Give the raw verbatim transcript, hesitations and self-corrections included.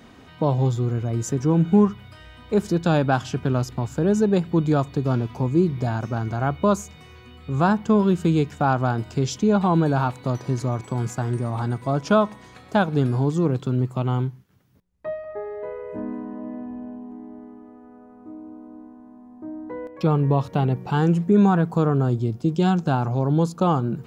با حضور رئیس جمهور افتتاح بخش پلاسمافرز بهبود یافتگان کووید در بندر عباس و توقیف یک فروند کشتی حامل هفتاد هزار تن سنگ آهن قاچاق تقدیم حضورتون میکنم. جان باختن پنج بیمار کرونایی دیگر در هرمزگان.